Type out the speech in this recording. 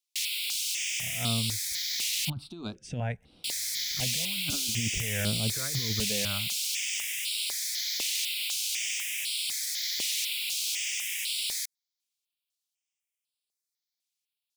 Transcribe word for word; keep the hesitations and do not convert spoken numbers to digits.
Um, let's do it. So I, I go in the urgent care. I drive over there.